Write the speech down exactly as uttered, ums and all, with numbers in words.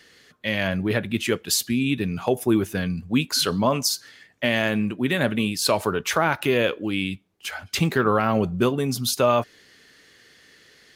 and we had to get you up to speed, and hopefully within weeks or months. And we didn't have any software to track it. We tinkered around with building some stuff.